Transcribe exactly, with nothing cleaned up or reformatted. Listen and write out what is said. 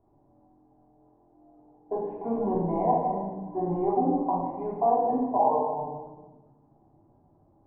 Es stünde mehr in Belehrung von Vielfalt im Vordergrund.